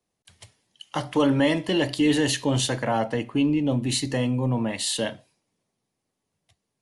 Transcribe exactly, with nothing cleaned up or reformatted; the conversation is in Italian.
Attualmente la chiesa è sconsacrata e quindi non vi si tengono messe.